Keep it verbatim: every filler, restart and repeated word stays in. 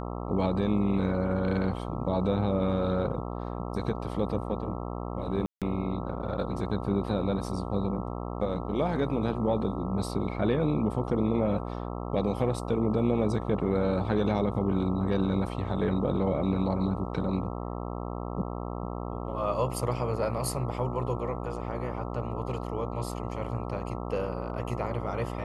وبعدين آه، بعدها ذاكرت فلاتر فترة. وبعدين آه، ذاكرت داتا اناليسيز فترة. فكلها حاجات ملهاش بعض. بس حاليا بفكر ان انا بعد ما اخلص الترم ده ان انا اذاكر آه، حاجة ليها علاقة بالمجال اللي انا فيه حاليا بقى، اللي هو امن المعلومات والكلام ده. اه بصراحة، بس انا اصلا بحاول برضه اجرب كذا حاجة، حتى مبادرة رواد مصر، مش عارف انت اكيد اكيد عارف عارفها